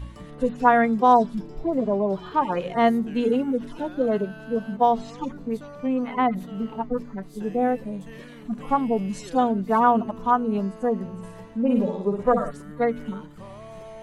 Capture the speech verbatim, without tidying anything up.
His firing ball just pointed a little high, and the aim was calculated so that the ball struck the extreme edge of the upper crest of the barricade, and crumbled the stone down upon the insurgents, mingled with bursts of grape shot.